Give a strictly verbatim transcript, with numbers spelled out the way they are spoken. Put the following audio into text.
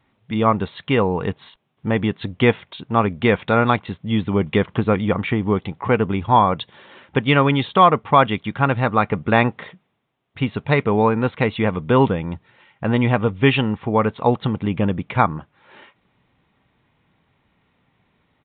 beyond a skill. It's maybe it's a gift, not a gift. I don't like to use the word gift because I'm sure you've worked incredibly hard. But, you know, when you start a project, you kind of have like a blank piece of paper. Well, in this case, you have a building, and then you have a vision for what it's ultimately going to become.